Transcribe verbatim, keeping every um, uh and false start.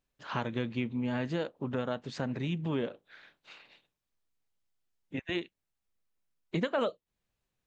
Harga gamenya aja udah ratusan ribu ya. Itu itu kalau